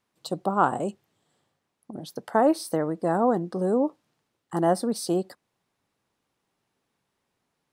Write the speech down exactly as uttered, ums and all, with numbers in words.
to buy. Where's the price? There we go in blue. And as we see,